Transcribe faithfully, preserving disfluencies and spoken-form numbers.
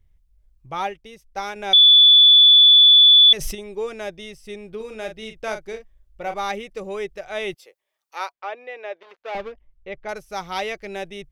बाल्टिस्तानक शिङ्गो नदी सिन्धु नदी तक प्रवाहित होइत अछि आ अन्य नदीसभ एकर सहायक नदी थिक।